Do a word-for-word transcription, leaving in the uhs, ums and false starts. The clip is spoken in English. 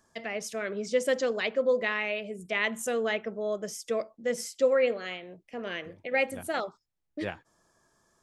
by storm. He's just such a likable guy. His dad's so likable. The story, the storyline, come on, it writes yeah. itself. Yeah.